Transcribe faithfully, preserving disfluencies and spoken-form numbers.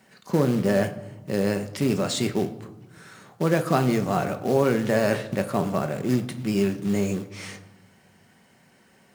kunde eh, trivas ihop. Och det kan ju vara ålder, det kan vara utbildning.